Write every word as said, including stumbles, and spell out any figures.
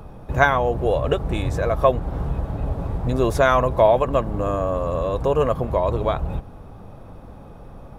Thao của Đức thì sẽ là không. Nhưng dù sao nó có vẫn còn uh, tốt hơn là không có thôi các bạn.